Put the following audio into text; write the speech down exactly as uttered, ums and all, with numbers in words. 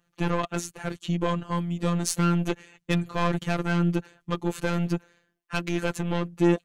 را از ترکیب آنها می دانستند انکار کردند و گفتند حقیقت ماده